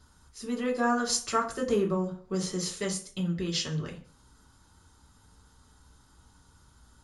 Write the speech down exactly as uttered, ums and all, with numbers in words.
Svidrigaïlov struck the table with his fist impatiently.